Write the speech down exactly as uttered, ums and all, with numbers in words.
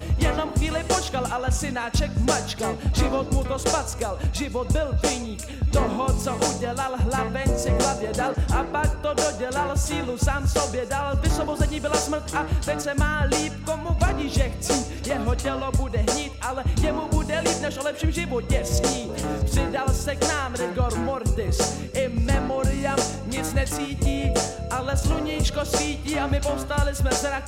Jenom chvíli počkal, ale synáček mačkal. Život mu to spackal, život byl viník toho, co udělal, hlaveň si k hlavě dal a pak to dodělal, sílu sám sobě dal. Vysvobození byla smrt a teď se má líp, komu vadí, že chcí, jeho tělo bude hnít, ale jemu bude líp, než o lepším životě sní. Přidal se k nám rigor mortis, in memoriam nic necítí, ale sluníčko svítí a my povstali jsme zrak